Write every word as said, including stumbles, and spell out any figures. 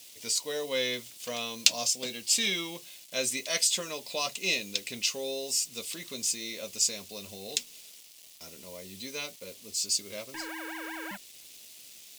the square wave from oscillator two as the external clock in that controls the frequency of the sample and hold. I don't know why you do that, but let's just see what happens.